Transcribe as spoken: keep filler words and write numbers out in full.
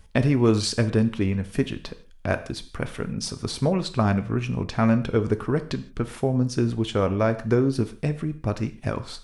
Eddie was evidently in a fidget at this preference of the smallest line of original talent over the corrected performances which are like those of everybody else.